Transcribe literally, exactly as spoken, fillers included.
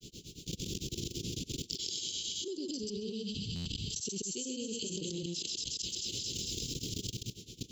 Все серии подряд.